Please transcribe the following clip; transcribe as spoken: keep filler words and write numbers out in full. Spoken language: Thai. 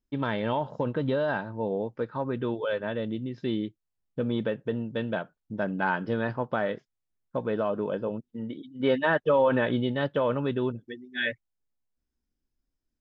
ปีใหม่เนาะคนก็เยอะอ่ะโหไปเข้าไปดูอะไรนะเดนดิสนีย์ซีจะมีเป็นเป็นเป็นแบบด่านๆใช่ไหมเข้าไปเข้าไปรอดูไอ้ตรงอินเดียนาโจเนี่ยอินเดียนาโจต้องไปดูหน่อยเป็นยังไง